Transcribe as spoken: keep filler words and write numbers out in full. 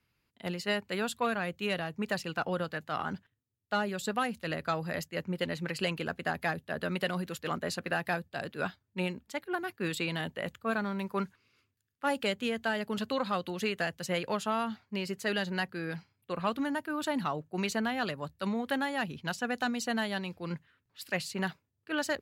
Eli se, että jos koira ei tiedä, että mitä siltä odotetaan, tai jos se vaihtelee kauheasti, että miten esimerkiksi lenkillä pitää käyttäytyä, miten ohitustilanteissa pitää käyttäytyä, niin se kyllä näkyy siinä, että, että koiran on niin kuin vaikea tietää, ja kun se turhautuu siitä, että se ei osaa, niin sitten se yleensä näkyy, turhautuminen näkyy usein haukkumisena ja levottomuutena ja hihnassa vetämisenä ja niin kuin stressinä. Kyllä se